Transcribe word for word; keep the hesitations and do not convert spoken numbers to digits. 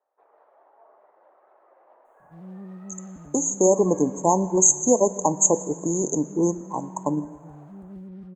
Ich werde mit dem Fernbus direkt am Z E B in Ulm ankommen.